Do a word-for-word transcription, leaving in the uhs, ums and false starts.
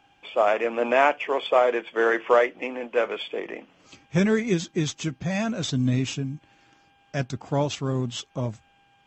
side. In the natural side, it's very frightening and devastating. Henry, is, is Japan as a nation at the crossroads of